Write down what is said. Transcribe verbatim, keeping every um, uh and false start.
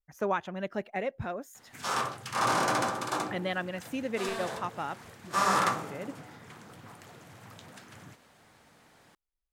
So watch, I'm going to click edit post, and then I'm going to see the video pop up.